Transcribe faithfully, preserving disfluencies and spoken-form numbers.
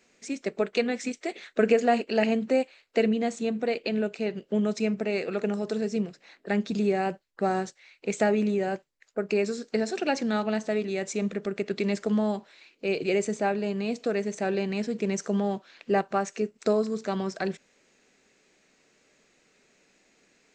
existe. ¿Por qué no existe? Porque es la, la gente termina siempre en lo que uno siempre, lo que nosotros decimos, tranquilidad, paz, estabilidad, porque eso, es- eso es relacionado con la estabilidad siempre, porque tú tienes como, eh, eres estable en esto, eres estable en eso y tienes como la paz que todos buscamos al